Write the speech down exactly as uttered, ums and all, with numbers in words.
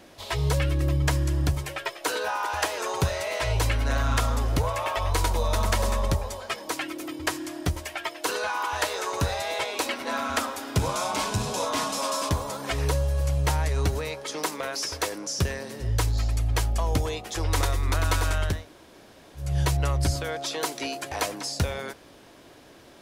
Awake to my mind, not searching the answer.